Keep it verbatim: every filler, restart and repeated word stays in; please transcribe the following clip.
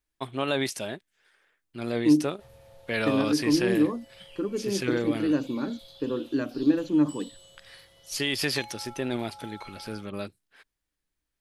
No, no la he visto, ¿eh? No la he Mm, visto, Te la pero sí se, recomiendo. Creo que sí tiene se ve tres bueno. entregas más, pero la primera es una joya. Sí, sí es cierto, sí tiene más películas, es verdad.